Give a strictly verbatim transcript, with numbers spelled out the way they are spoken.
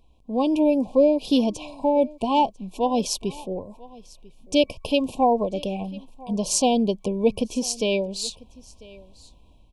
wondering where he had heard that voice before. Dick came forward again and ascended the rickety stairs.